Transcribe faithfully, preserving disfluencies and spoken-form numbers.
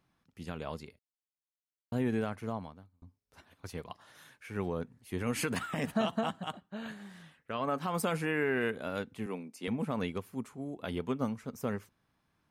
比较了解。他乐队大家知道吗？那了解吧，是我学生时代的。然后呢，他们算是呃这种节目上的一个付出啊、呃，也不能算算是